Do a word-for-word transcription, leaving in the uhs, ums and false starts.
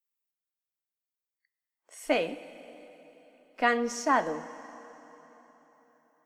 C. Cansado.